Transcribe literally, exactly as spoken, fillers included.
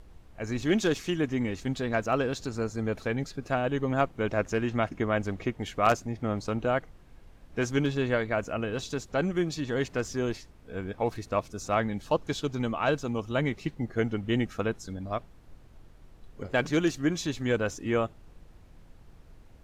Also ich wünsche euch viele Dinge. Ich wünsche euch als allererstes, dass ihr mehr Trainingsbeteiligung habt, weil tatsächlich macht gemeinsam Kicken Spaß, nicht nur am Sonntag. Das wünsche ich euch als allererstes. Dann wünsche ich euch, dass ihr euch, äh, hoffe ich darf das sagen, in fortgeschrittenem Alter noch lange kicken könnt und wenig Verletzungen habt. Und natürlich wünsche ich mir, dass ihr